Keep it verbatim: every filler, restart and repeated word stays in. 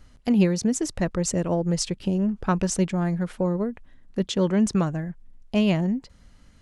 "And here is Missus Pepper," said old Mister King, pompously drawing her forward, "the children's mother, and